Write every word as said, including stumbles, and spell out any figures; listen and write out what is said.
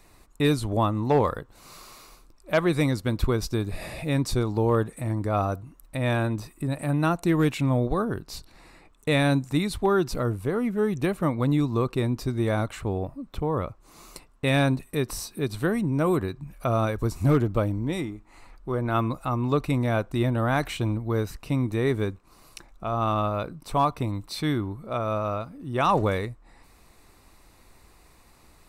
is one Lord. Everything has been twisted into Lord and God, and and not the original words. And these words are very, very different when you look into the actual Torah. And it's it's very noted. Uh, it was noted by me when I'm I'm looking at the interaction with King David uh, talking to uh, Yahweh.